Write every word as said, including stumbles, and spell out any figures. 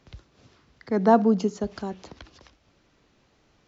когда будет закат